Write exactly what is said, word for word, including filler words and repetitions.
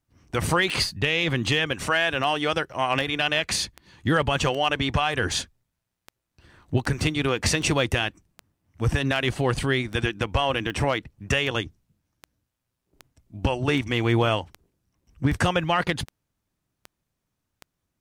The freaks, Dave and Jim and Fred and all you other on eighty-nine X, you're a bunch of wannabe biters. We'll continue to accentuate that within ninety-four three, the, the, the Bone in Detroit, daily. Believe me, we will. We've come in markets